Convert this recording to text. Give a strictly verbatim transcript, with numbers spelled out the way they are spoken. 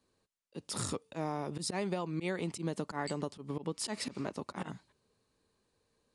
het ge, uh, we zijn wel meer intiem met elkaar dan dat we bijvoorbeeld seks hebben met elkaar. Ja.